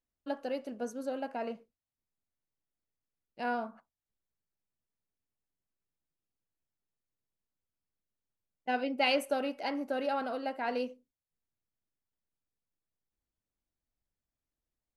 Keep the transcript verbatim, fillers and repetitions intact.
لك طريقة البسبوسة اقول لك عليها. اه. طب انت عايز طريقة انهي طريقة وانا اقول لك عليه؟